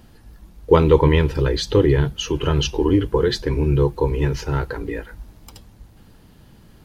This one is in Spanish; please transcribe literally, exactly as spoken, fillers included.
Cuando comienza la historia, su transcurrir por este mundo comienza a cambiar.